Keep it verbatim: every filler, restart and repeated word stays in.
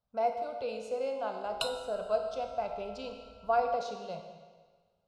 Matthew Teixeira नाल्लाचें सरबत चें पॅकेजींग वायट आशिल्लें.